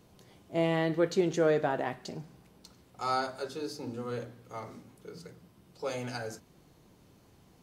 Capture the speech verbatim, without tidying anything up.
And what do you enjoy about acting? Uh, I just enjoy um, just like playing as